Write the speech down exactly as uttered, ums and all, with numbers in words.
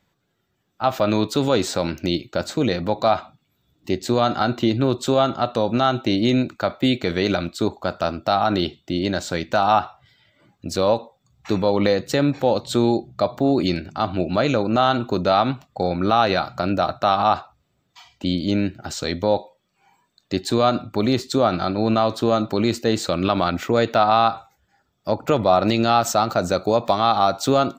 afanu chu voisom ni ka chule boka ti chuan an thi nu chuan atop nan ti in kapi ke veilam chu ka tanta ani ti in a soita a jok tubole chempo chu kapu in a mu mai lo nan kudam komlaya kanda ta a ti in a soibok ti chuan police chuan an u naw chuan police station laman hruai ta a October ninga sangkha zakwa panga a chuan